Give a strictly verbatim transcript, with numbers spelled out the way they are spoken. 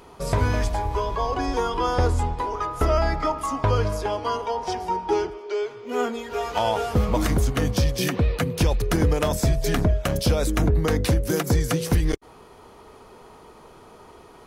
Ah, mach ihn zu mir G G, bin Captain meiner City. Scheiß Kupen, mein Clip, wenn sie sich fingen.